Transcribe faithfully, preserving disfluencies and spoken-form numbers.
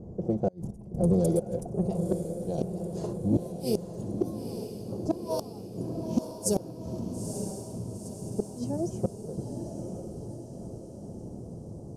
I think I, I think I got it. Okay. Yeah. Yours?